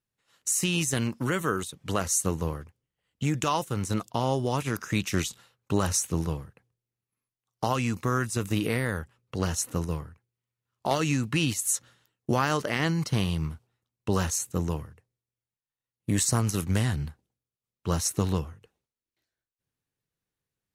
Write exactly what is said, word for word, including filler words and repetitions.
Seas and rivers, bless the Lord. You dolphins and all water creatures, bless the Lord. All you birds of the air, bless the Lord. All you beasts, wild and tame, bless the Lord. You sons of men, bless the Lord.